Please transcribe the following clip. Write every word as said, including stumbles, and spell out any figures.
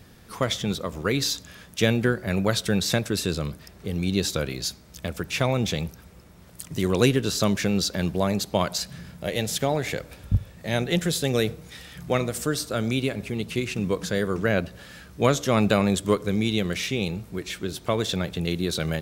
questions of race, gender, and Western centricism in media studies, and for challenging the related assumptions and blind spots uh, in scholarship. And interestingly, one of the first uh, media and communication books I ever read was John Downing's book, The Media Machine, which was published in nineteen eighty, as I mentioned.